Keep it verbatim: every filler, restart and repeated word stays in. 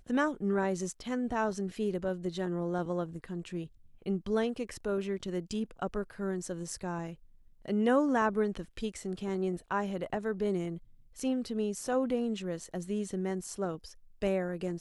The mountain rises ten thousand feet above the general level of the country, in blank exposure to the deep upper currents of the sky, and no labyrinth of peaks and canyons I had ever been in seemed to me so dangerous as these immense slopes, bare against